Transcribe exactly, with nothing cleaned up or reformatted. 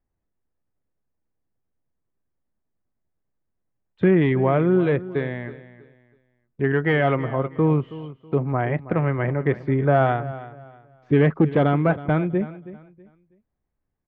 Sí, igual, este, yo creo que a lo mejor tus, tus maestros, me imagino que sí la, sí la escucharán bastante.